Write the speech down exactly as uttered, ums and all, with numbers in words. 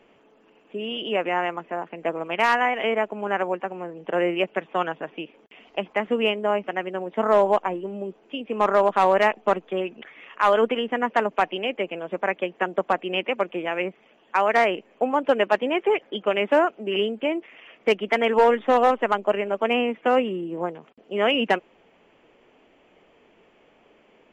Sí, y había demasiada gente aglomerada, era, era como una revuelta como dentro de diez personas así. Está subiendo, están habiendo muchos robos, hay muchísimos robos ahora porque ahora utilizan hasta los patinetes, que no sé para qué hay tantos patinetes, porque ya ves, ahora hay un montón de patinetes y con eso delinquen, se quitan el bolso, se van corriendo con eso y bueno, y no y también